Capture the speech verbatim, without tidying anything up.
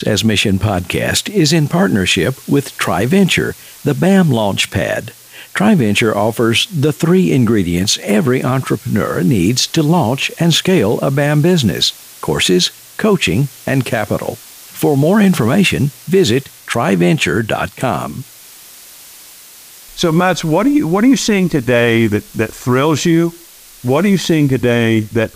as Mission Podcast is in partnership with TriVenture, the B A M Launchpad. TriVenture offers the three ingredients every entrepreneur needs to launch and scale a B A M business: courses, coaching, and capital. For more information, visit tri venture dot com. So, Mats, what are you what are you seeing today that, that thrills you? What are you seeing today that